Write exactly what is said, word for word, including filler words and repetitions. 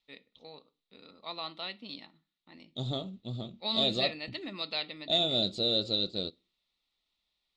e, o e, alandaydın ya. Hani Aha, aha. onun Evet, üzerine değil mi modelleme dediğin? evet, evet, evet, evet.